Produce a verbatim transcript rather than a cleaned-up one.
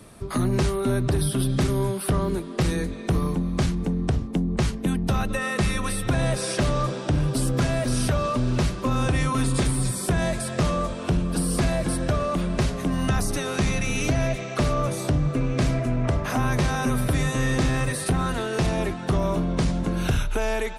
I knew that this was doomed from the get-go. You thought that it was special, special, but it was just a sex door, the sex door. And I still hear the echoes. I got a feeling that it's time to let it go, let it